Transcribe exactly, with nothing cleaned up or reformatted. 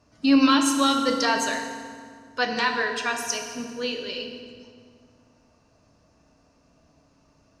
You must love the desert, but never trust it completely.